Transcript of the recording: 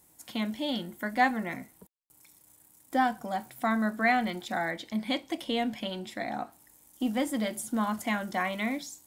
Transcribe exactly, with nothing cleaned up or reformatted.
Campaign for governor. Duck left Farmer Brown in charge and hit the campaign trail. He visited small-town diners,